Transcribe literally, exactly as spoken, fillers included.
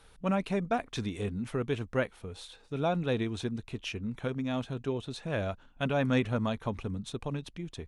When I came back to the inn for a bit of breakfast, the landlady was in the kitchen combing out her daughter's hair, and I made her my compliments upon its beauty.